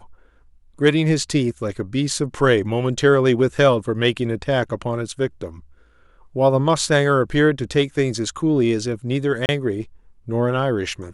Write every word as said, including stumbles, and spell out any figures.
gritting his teeth like a beast of prey momentarily withheld from making attack upon its victim, while the mustanger appeared to take things as coolly as if neither angry nor an Irishman.